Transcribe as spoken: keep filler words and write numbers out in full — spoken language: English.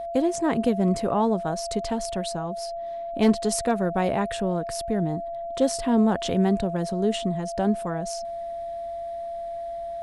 It is not given to all of us to test ourselves and discover by actual experiment just how much a mental resolution has done for us.